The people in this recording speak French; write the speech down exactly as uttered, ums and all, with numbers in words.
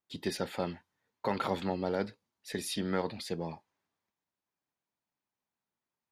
quitter sa femme, quand gravement malade, celle-ci meurt dans ses bras.